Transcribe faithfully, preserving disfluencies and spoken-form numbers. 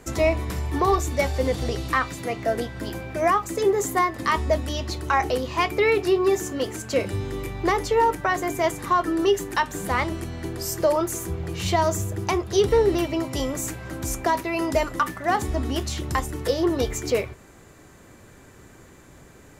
most definitely acts like a liquid. Rocks in the sand at the beach are a heterogeneous mixture. Natural processes have mixed up sand, stones, shells, and even living things, scattering them across the beach as a mixture.